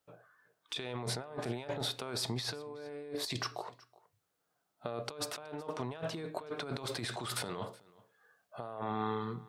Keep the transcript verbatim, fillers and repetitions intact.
че емоционална интелигентност в този смисъл е всичко. А, тоест това е едно понятие, което е доста изкуствено. Ам,